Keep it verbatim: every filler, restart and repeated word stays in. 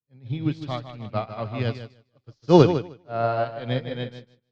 and he was talking about how he has a facility, uh, and, it, and it's